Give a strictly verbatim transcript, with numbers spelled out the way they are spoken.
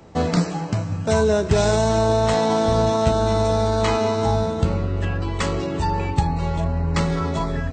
talaga.